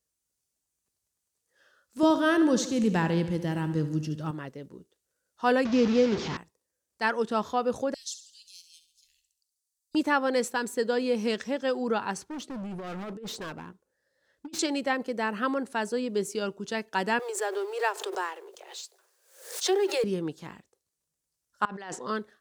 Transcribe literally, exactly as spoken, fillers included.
واقعا مشکلی برای پدرم به وجود آمده بود. حالا گریه می کرد. در اتاق خواب خودش بود و گریه می کرد. می توانستم صدای حق حق او را از پشت دیوارها بشنوم. می شنیدم که در همان فضای بسیار کوچک قدم می زد و می رفت و بر می گشت. چرا گریه می کرد؟ قبل از آن